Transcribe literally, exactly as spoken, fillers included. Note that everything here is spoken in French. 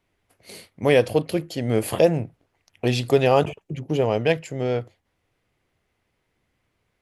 Moi, il y a trop de trucs qui me freinent et j'y connais rien du tout. Du coup, j'aimerais bien que tu me,